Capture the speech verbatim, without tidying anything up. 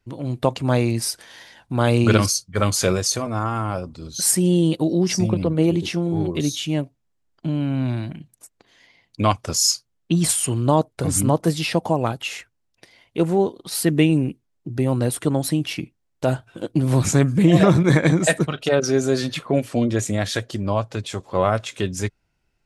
um toque mais, mais... Grãos, grãos selecionados. Sim, o último que eu Sim, tomei, ele tinha um, ele os tinha um, notas. isso, notas, Uhum. notas de chocolate. Eu vou ser bem, bem honesto que eu não senti, tá? Vou ser bem É, é honesto. porque às vezes a gente confunde assim, acha que nota de chocolate quer dizer